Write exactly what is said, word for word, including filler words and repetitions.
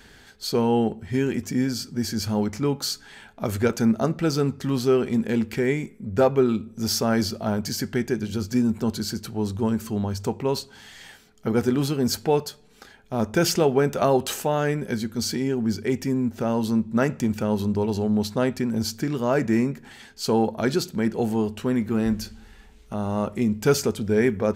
So here it is. This is how it looks. I've got an unpleasant loser in L K, double the size I anticipated. I just didn't notice it was going through my stop loss. I've got a loser in spot. Uh, Tesla went out fine, as you can see here, with eighteen thousand, nineteen thousand dollars, almost nineteen, and still riding. So I just made over twenty grand uh, in Tesla today, but